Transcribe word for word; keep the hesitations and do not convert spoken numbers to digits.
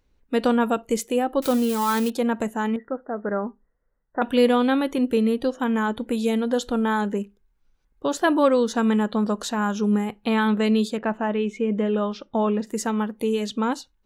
με το να βαπτιστεί από τον Ιωάννη και να πεθάνει στο Σταυρό, θα πληρώναμε την ποινή του θανάτου πηγαίνοντας στον Άδη. Πώς θα μπορούσαμε να τον δοξάζουμε εάν δεν είχε καθαρίσει εντελώς όλες τις αμαρτίες μας?